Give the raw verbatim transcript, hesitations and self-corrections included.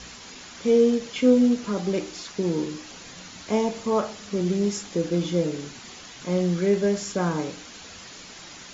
Pei Chun Public School, Airport Police Division, and Riverside.